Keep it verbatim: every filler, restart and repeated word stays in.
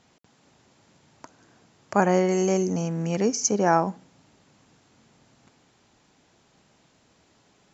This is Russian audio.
параллельные миры сериал